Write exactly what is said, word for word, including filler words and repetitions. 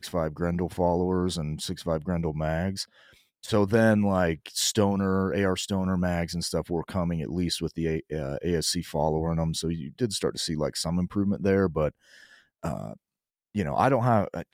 five Grendel followers and six five Grendel mags. So then like Stoner, A R Stoner mags and stuff were coming at least with the uh, A S C follower in them. So you did start to see like some improvement there, but uh, you know, I don't have,